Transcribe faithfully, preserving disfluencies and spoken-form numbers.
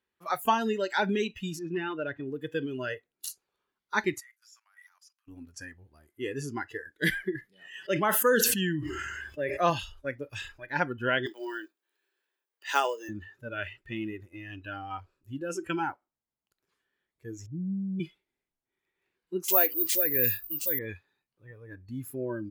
I finally, like, I've made pieces now that I can look at them and, like, I could take this to somebody's house and put it on the table. Like, yeah, this is my character. Yeah. Like, my first few, like, oh, like, the, like I have a Dragonborn paladin that I painted, and uh, he doesn't come out. Because he looks like, looks like a, looks like a, like a, like a deformed